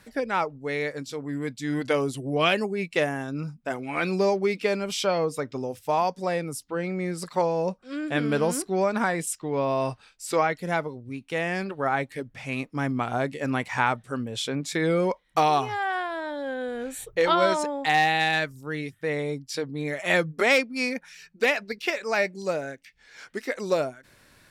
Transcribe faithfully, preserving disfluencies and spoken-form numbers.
I could not wait until we would do those one weekend, that one little weekend of shows, like the little fall play and the spring musical mm-hmm. and middle school and high school. So I could have a weekend where I could paint my mug and like have permission to. Oh, yes. It oh. was everything to me. And baby, that the kid, like, look, because look.